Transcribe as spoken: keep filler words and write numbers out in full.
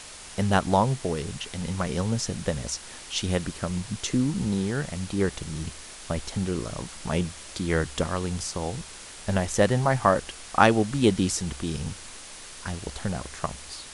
In that long voyage, and in my illness at Venice, she had become too near and dear to me, my tender love, my dear darling soul, and I said in my heart, I will be a decent being. I will turn out trumps.